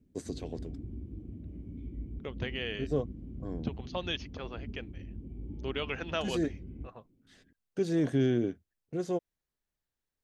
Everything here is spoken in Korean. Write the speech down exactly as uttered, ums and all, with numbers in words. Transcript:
없었어 적어도. 그럼 되게 그래서 어 조금 선을 지켜서 했겠네. 노력을 했나 보네. 그지 어. 그지 그 그래서